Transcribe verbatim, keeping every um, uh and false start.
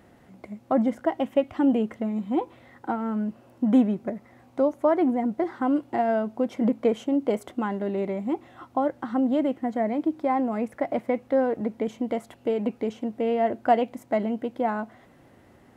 और जिसका इफ़ेक्ट हम देख रहे हैं डीवी पर। तो फॉर एग्ज़ाम्पल हम आ, कुछ डिक्टेशन टेस्ट मान लो ले रहे हैं और हम ये देखना चाह रहे हैं कि क्या नॉइज़ का इफ़ेक्ट डिक्टेशन टेस्ट पे डिक्टेशन पे या करेक्ट स्पेलिंग पे क्या